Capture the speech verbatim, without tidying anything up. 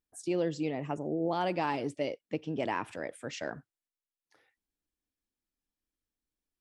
Steelers unit has a lot of guys that that can get after it for sure.